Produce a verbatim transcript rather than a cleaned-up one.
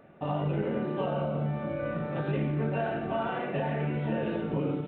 Father's love, a secret that my daddy said was